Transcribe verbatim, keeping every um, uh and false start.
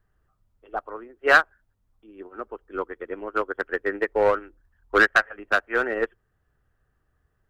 en la provincia y bueno, pues lo que queremos, lo que se pretende con, con esta realización es